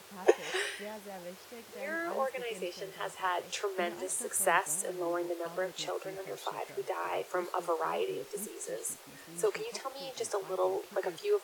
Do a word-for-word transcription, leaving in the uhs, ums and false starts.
Your organization has had tremendous success in lowering the number of children under five who die from a variety of diseases. So can you tell me just a little, like a few of